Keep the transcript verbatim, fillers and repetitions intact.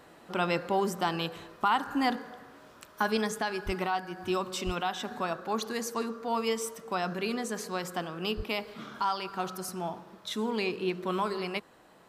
Upravo je pouzdani partner, a vi nastavite graditi općinu Raša koja poštuje svoju povijest, koja brine za svoje stanovnike, ali kao što smo čuli i ponovili nekoliko